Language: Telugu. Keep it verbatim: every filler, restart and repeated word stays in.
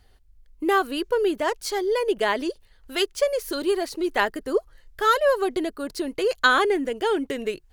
నా వీపు మీద చల్లని గాలి, వెచ్చని సూర్యరశ్మి తాకుతూ కాలువ ఒడ్డున కూర్చుంటే ఆనందంగా ఉంటుంది.